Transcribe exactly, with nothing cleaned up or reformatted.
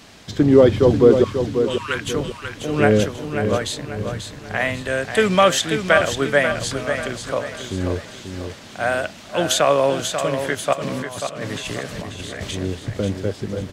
Stimulation on birds. All natural, all natural, all natural racing, and uh, do mostly better with ends than I do cocks. Yeah, yeah. Uh, also, I was twenty-fifth up in this year. Yeah, fantastic, man.